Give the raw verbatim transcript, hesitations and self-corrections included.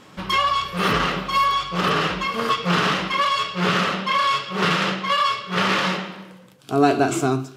I like that sound.